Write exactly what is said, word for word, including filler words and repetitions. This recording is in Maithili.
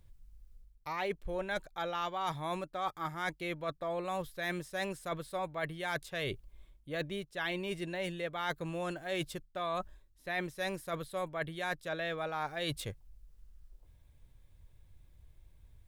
आइफोनक अलावा हम तऽ अहाँके बतओलहुँ सैमसंग सबसँ बढ़िआँ छै, यदि चाइनीज नहि लेबाक मोन अछि तऽ सैमसंग सबसँ बढ़िआँ चलयवला अछि।